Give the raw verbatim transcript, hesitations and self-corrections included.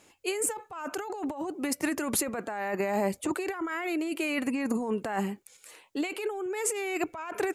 इन सब पात्रों को बहुत विस्तृत रूप से बताया गया है, चूँकि रामायण इन्हीं के इर्द गिर्द घूमता है। लेकिन उनमें से एक पात्र